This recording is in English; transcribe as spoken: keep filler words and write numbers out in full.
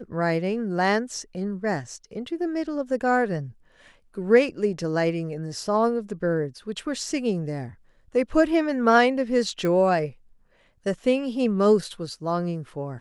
riding Lance in rest into the middle of the garden, greatly delighting in the song of the birds which were singing there. They put him in mind of his joy, the thing he most was longing for.